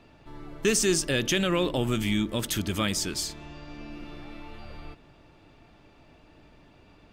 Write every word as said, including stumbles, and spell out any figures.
This is a general overview of two devices.